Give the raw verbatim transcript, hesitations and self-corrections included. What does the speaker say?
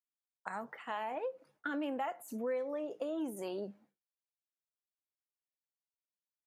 Okay. I mean, that's really easy.